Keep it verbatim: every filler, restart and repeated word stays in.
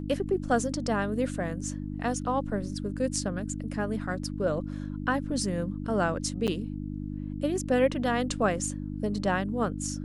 If it be pleasant to dine with your friends, as all persons with good stomachs and kindly hearts will, I presume, allow it to be, it is better to dine twice than to dine once.